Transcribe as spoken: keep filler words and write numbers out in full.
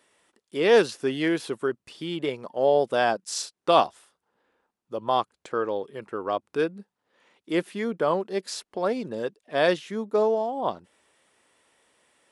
is the use of repeating all that stuff?" the Mock Turtle interrupted, "if you don't explain it as you go on?"